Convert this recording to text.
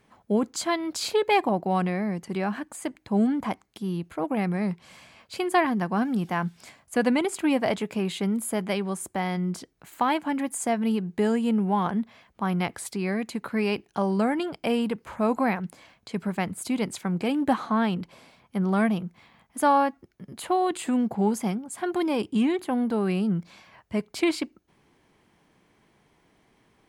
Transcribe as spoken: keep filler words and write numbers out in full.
오천칠백억 원을 들여 학습 도움닫기 프로그램을 신설한다고 합니다. So the Ministry of Education said they will spend five hundred seventy billion won by next year to create a learning aid program to prevent students from getting behind in learning. 그래서 초, 중, 고생 삼분의 일 정도인 백칠십